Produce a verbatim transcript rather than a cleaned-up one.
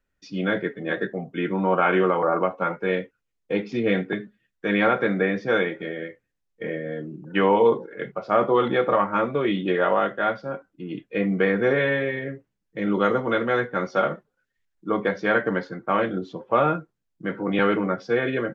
oficina, que tenía que cumplir un horario laboral bastante exigente, tenía la tendencia de que eh, yo eh, pasaba todo el día trabajando y llegaba a casa y en vez de, en lugar de ponerme a descansar, lo que hacía era que me sentaba en el sofá, me ponía a ver una serie, me